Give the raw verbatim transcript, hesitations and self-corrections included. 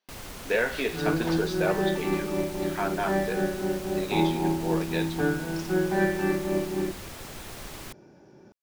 There he attempted to establish a new Khanate, engaging in war against